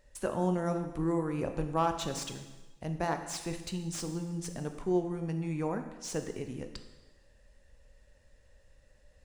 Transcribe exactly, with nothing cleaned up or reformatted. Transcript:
the owner of a brewery up in Rochester and backs fifteen saloons and a pool room in New York, said the idiot.